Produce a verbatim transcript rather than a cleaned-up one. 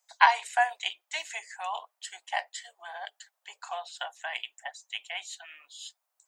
I found it difficult to get to work because of the investigations.